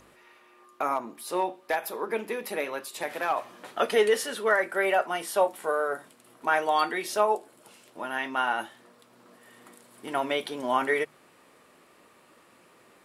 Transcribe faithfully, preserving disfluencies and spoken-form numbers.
Um, so that's what we're going to do today. Let's check it out. Okay, this is where I grate up my soap for my laundry soap when I'm, uh, you know, making laundry.